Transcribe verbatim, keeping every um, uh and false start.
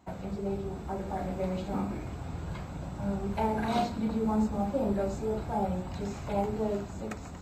into making our department very strong. Um, and I ask you to do one small thing. Go see a play. Just spend the six